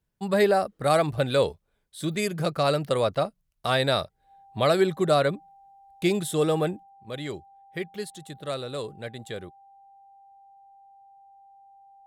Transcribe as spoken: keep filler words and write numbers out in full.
తొంభైల ప్రారంభంలో, సుదీర్ఘ కాలం తర్వాత, ఆయన మళవిల్కూడారం, కింగ్ సోలోమన్ మరియు హిట్ లిస్ట్ చిత్రాలలో నటించారు.